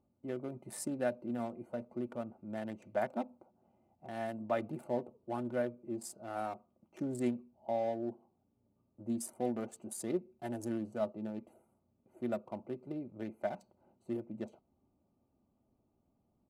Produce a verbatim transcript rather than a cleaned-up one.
you're going to see that, you know, if I click on Manage Backup, and by default OneDrive is uh, choosing all these folders to save, and as a result, you know, it fill up completely very fast. So you have to just